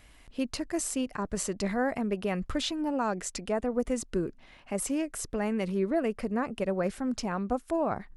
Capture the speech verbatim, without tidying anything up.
He took a seat opposite to her and began pushing the logs together with his boot, as he explained that he really could not get away from town before.